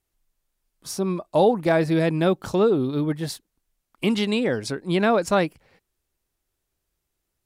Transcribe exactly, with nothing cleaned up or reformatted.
some old guys who had no clue, who were just engineers. Or, you know, it's like,